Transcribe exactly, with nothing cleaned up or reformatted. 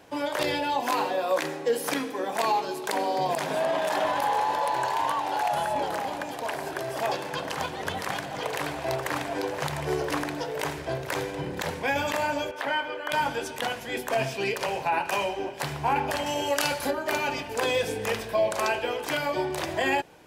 In Ohio is super hot as balls. Well, I love traveling around this country, especially Ohio. I own a karate place, it's called my dojo. And